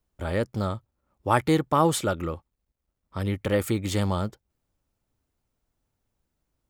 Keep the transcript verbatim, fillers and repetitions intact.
रायतना वाटेर पावस लागलो, आनी ट्रॅफिक जॅमांत